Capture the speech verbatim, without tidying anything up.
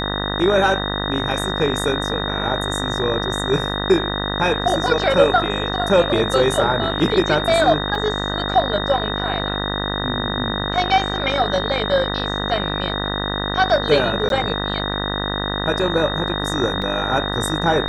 因为他你还是可以生存啊，他只是说就是他也不是说特别特别追杀你，他没有，他是失控的状态啦。嗯嗯，他应该是没有人类的意识在里面，他的灵不在里面。他就没有，他就不是人了啊！可是他也不